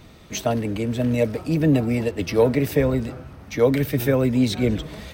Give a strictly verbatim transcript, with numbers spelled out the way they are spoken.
Outstanding games in there, but even the way that the geography, the geography fell of these games,